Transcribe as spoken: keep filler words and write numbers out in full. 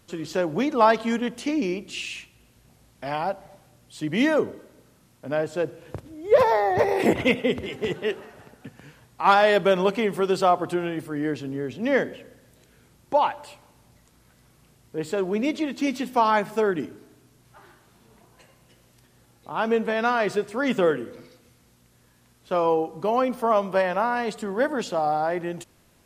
He said, we'd like you to teach at C B U. And I said, yay! I have been looking for this opportunity for years and years and years. But they said, we need you to teach at five thirty. I'm in Van Nuys at three thirty. So going from Van Nuys to Riverside, into,